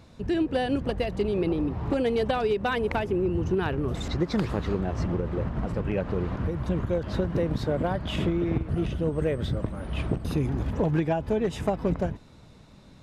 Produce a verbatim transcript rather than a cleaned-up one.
Întâmplă, nu plătește nimeni nimic. Până ne dau ei bani, facem din buzunarul nostru. Și de ce nu-și face lumea asigurările astea obligatorii? Pentru că suntem săraci și nici nu vrem să facem. Singur. Obligatorie și facultate.